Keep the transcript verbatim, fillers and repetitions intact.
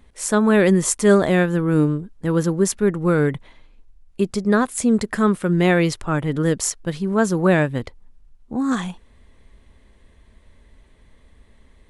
Somewhere in the still air of the room there was a whispered word. It did not seem to come from Mary's parted lips, but he was aware of it. Why?